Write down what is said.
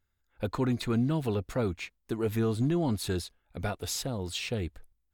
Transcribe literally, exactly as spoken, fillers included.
according to a novel approach that reveals nuances about the cell's shape.